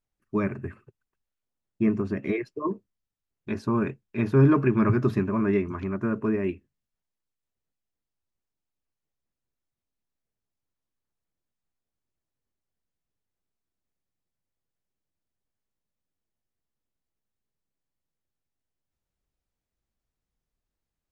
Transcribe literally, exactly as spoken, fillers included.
fuerte. Y entonces eso, eso, es- eso es lo primero que tú sientes cuando llegas. Imagínate después de ahí.